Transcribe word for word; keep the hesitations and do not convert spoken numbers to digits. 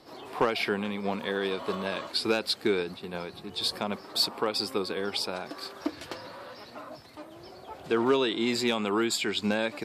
pressure in any one area of the neck, so that's good. You know, it, it just kind of suppresses those air sacs. They're really easy on the rooster's neck.